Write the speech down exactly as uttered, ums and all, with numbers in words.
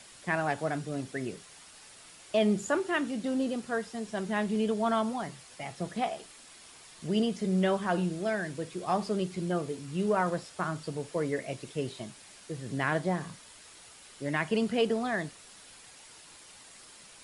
kind of like what I'm doing for you. And sometimes you do need in person. Sometimes you need a one-on-one. That's okay. We need to know how you learn, but you also need to know that you are responsible for your education. This is not a job. You're not getting paid to learn.